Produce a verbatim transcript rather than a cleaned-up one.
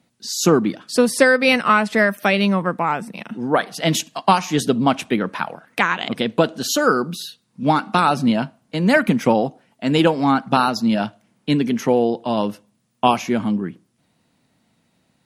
Serbia. So Serbia and Austria are fighting over Bosnia. Right. And Austria is the much bigger power. Got it. Okay. But the Serbs want Bosnia in their control, and they don't want Bosnia in the control of Austria-Hungary.